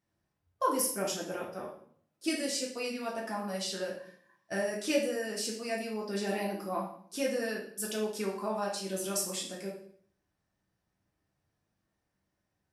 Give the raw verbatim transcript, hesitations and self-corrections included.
Powiedz proszę, Doroto, kiedy się pojawiła taka myśl, kiedy się pojawiło to ziarenko, kiedy zaczęło kiełkować i rozrosło się takie